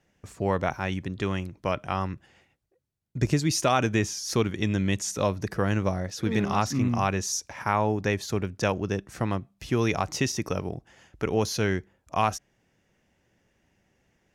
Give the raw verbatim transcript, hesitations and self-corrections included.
before about how you've been doing, but um, because we started this sort of in the midst of the coronavirus, we've been asking mm. artists how they've sort of dealt with it from a purely artistic level, but also ask